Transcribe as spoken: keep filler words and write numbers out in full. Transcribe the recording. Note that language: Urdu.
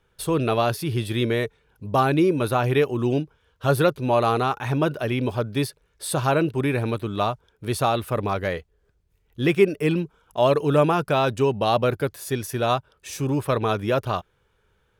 سو نواسی ہجری میں بانی مظاہرعلوم حضرت مولانا احمد علی محدث سہارنپوریؒ وصال فرما گئے لیکن علم اور علما کا جو بابرکت سلسلہ شروع فرما دیا تھا۔